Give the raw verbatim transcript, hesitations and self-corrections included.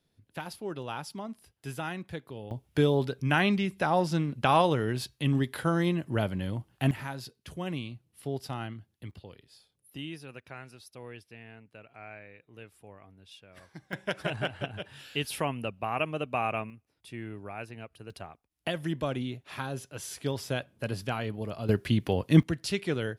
Fast forward to last month, Design Pickle billed ninety thousand dollars in recurring revenue and has twenty full-time employees. These are the kinds of stories, Dan, that I live for on this show. It's from the bottom of the bottom to rising up to the top. Everybody has a skill set that is valuable to other people. In particular,